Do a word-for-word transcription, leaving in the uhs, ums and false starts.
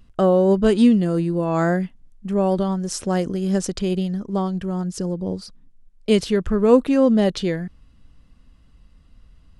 "Oh, but you know you are," drawled on the slightly hesitating, long-drawn syllables. "It's your parochial métier."